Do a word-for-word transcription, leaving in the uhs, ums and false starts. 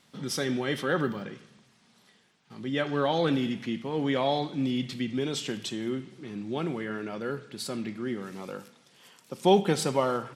the same way for everybody. Uh, but yet we're all a needy people. We all need to be ministered to in one way or another, to some degree or another. The focus of our